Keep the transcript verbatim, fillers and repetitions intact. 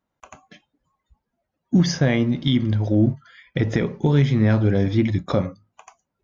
Husayn ibn Ruh était originaire de la ville de Qom.